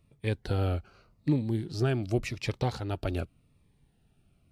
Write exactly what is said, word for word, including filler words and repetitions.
Это, ну, мы знаем, в общих чертах она понятна.